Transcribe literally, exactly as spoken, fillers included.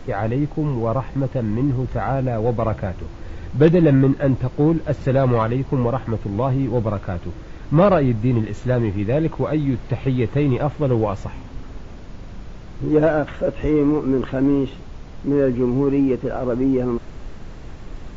عليكم ورحمة منه تعالى وبركاته، بدلا من أن تقول السلام عليكم ورحمة الله وبركاته. ما رأي الدين الإسلامي في ذلك، وأي التحيتين أفضل وأصح؟ يا أخ فتحي مؤمن خميس من الجمهورية العربية